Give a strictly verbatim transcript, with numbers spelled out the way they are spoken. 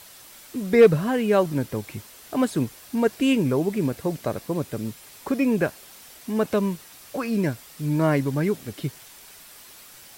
ꯕꯦꯚꯥꯔ ꯌꯥꯎꯗꯅ ꯇꯧꯈꯤ ꯑꯃꯁꯨꯡ ꯃꯇꯦꯡ ꯂꯧꯕꯒꯤ ꯃꯊꯧ ꯇꯥꯔꯛꯄ ꯃꯇꯝ ꯈꯨꯗꯤꯡꯗ ꯃꯇꯝ ꯀꯨꯏꯅ ꯉꯥꯏꯕ ꯃꯥꯌꯣꯛꯅꯈꯤ꯫